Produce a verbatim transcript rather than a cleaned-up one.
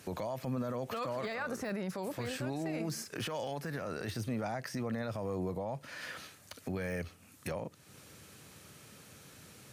gehen von einem Rockstar. Ja, ja, das hat ich vorher viel gesehen. Schon, oder? Ist das mein Weg gewesen, den ich eigentlich gehen wollte. Und, äh, ja.